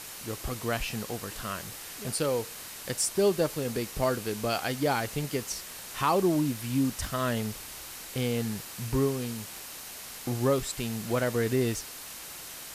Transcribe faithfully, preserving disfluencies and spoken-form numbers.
your progression over time. Yeah. And so it's still definitely a big part of it. But I, yeah, I think it's how do we view time in brewing, roasting, whatever it is,